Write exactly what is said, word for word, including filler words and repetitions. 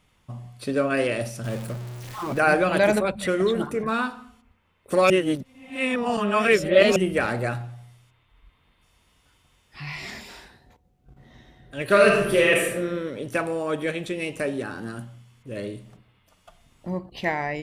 Ci dovrei essere, ecco. Ah, ok. Dai, allora ti Allora dopo faccio l'ultima. Fuori di Nemo, non Lady Gaga. Ricordati che è, mm, diciamo, di origine italiana, lei. Ok.